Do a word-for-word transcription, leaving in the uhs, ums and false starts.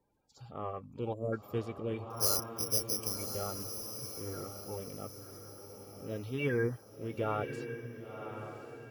Uh, a little hard physically, but it definitely can be done if you're willing enough. And then here we got